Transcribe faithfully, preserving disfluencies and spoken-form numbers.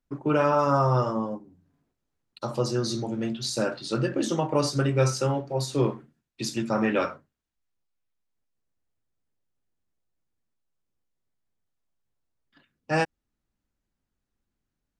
procurar a fazer os movimentos certos. Aí depois de uma próxima ligação eu posso te explicar melhor.